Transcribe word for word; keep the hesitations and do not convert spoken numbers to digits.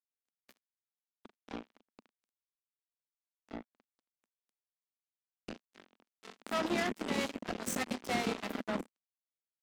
From here today, on the second day,